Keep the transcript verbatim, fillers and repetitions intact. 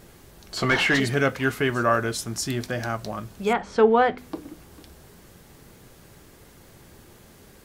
So make sure you hit up your favorite artist and see if they have one. Yeah, so what